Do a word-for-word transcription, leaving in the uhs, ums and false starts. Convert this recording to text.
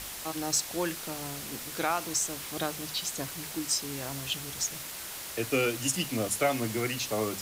А на сколько градусов в разных частях Якутии оно же выросло? Это действительно странно говорить, что